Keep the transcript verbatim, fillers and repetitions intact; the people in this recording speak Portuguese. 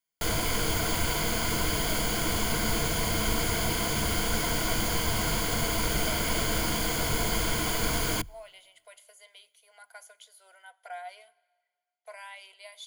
Olha, a gente pode fazer meio que uma caça ao tesouro na praia pra ele achar